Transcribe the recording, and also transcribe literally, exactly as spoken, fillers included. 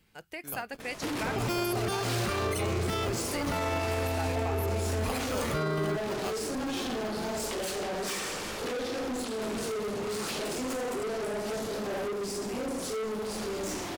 A tek da. Sada kreće pravi posao radi.